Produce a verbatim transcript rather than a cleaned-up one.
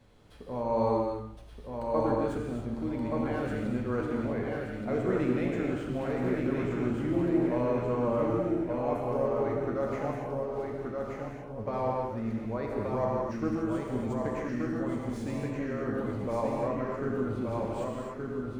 uh, uh, other disciplines, including humanity, in an interesting way. I was reading Nature this morning, and there was a review of uh, an off-Broadway production, off-Broadway production about the life of Robert Trivers, whose picture you're going to see here. It was about Robert Trivers, about Robert Trivers.